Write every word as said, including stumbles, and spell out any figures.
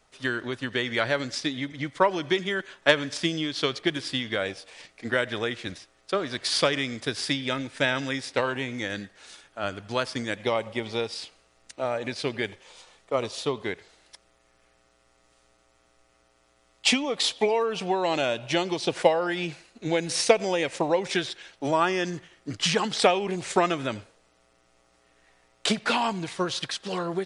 Your, with your baby. I haven't seen you. You've probably been here. I haven't seen you, so it's good to see you guys. Congratulations. It's always exciting to see young families starting and uh, the blessing that God gives us. Uh, it is so good. God is so good. Two explorers were on a jungle safari when suddenly a ferocious lion jumps out in front of them. Keep calm, the first explorer